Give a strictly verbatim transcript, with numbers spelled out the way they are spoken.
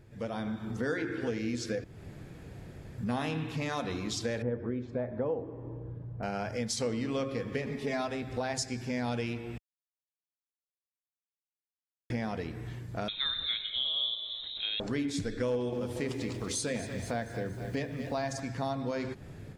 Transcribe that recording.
But I'm very pleased that nine counties that have reached that goal. Uh, and so you look at Benton County, Pulaski County, County, uh, reached the goal of fifty percent. In fact, they're Benton, Pulaski, Conway,